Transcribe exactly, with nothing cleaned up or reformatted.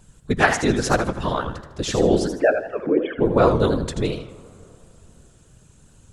We passed near the side of a pond, the shoals and depth of which were well known to me.